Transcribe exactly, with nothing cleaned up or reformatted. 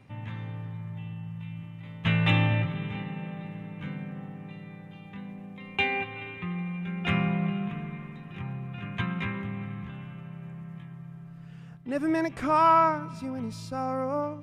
Never meant to cause you any sorrow.